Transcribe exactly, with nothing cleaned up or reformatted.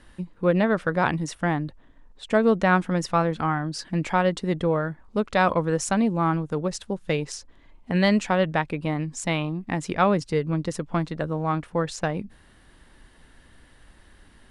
who had never forgotten his friend, struggled down from his father's arms and trotted to the door, looked out over the sunny lawn with a wistful face, and then trotted back again, saying, as he always did when disappointed at the longed-for sight,